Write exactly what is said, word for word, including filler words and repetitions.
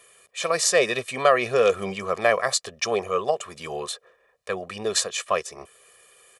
Shall I say that if you marry her whom you have now asked to join her lot with yours, there will be no such fighting?